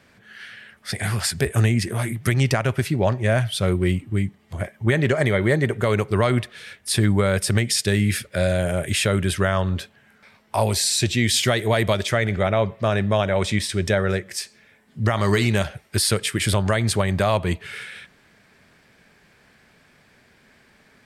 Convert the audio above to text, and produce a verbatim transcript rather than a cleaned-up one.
I was thinking, oh, it's a bit uneasy. Like, bring your dad up if you want, yeah. So we we we ended up anyway. We ended up going up the road to uh, to meet Steve. Uh, he showed us round. I was seduced straight away by the training ground. I, man in mind, I was used to a derelict Ram Arena as such, which was on Rainsway in Derby.